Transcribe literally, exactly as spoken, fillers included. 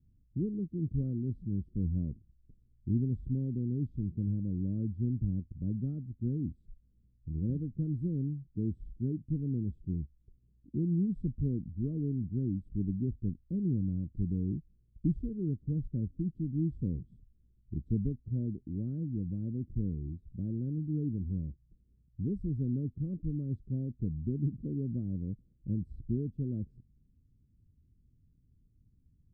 We're looking to our listeners for help. Even a small donation can have a large impact by God's grace. And whatever comes in goes straight to the ministry. When you support Grow in Grace with a gift of any amount today, be sure to request our featured resource. It's a book called Why Revival Tarries by Leonard Ravenhill. This is a no-compromise call to biblical revival and spiritual excellence.